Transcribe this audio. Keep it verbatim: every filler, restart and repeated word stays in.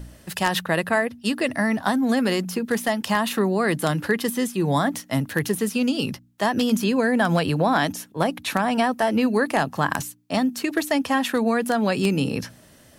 Cash credit card, you can earn unlimited two percent cash rewards on purchases you want and purchases you need. That means you earn on what you want, like trying out that new workout class, and two percent cash rewards on what you need.